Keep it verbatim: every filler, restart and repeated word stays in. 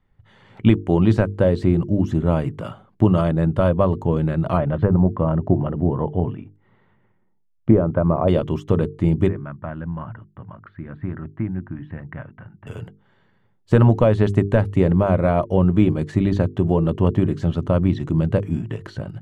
Lippuun lisättäisiin uusi raita, punainen tai valkoinen, aina sen mukaan kumman vuoro oli. Pian tämä ajatus todettiin pidemmän päälle mahdottomaksi ja siirryttiin nykyiseen käytäntöön. Sen mukaisesti tähtien määrää on viimeksi lisätty vuonna tuhatyhdeksänsataaviisikymmentäyhdeksän.